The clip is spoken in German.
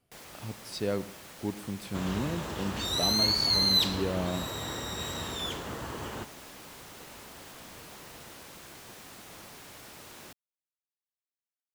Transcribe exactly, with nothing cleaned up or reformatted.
Hat sehr gut funktioniert und damals haben wir